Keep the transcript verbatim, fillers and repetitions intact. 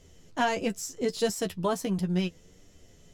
Uh, it's it's just such a blessing to make